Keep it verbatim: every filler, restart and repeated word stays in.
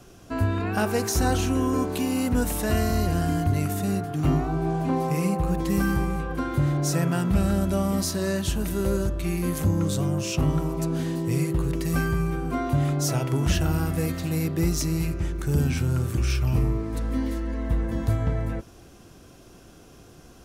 Avec sa joue qui me fait un effet doux. Écoutez, c'est ma main dans ses cheveux qui vous enchante. Écoutez, sa bouche avec les baisers que je vous chante.